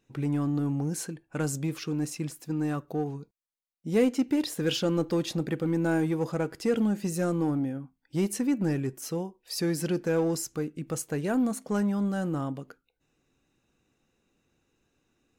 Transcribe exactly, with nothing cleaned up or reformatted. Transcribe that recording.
плененную мысль, разбившую насильственные оковы. Я и теперь совершенно точно припоминаю его характерную физиономию, яйцевидное лицо, все изрытое оспой и постоянно склоненное на бок.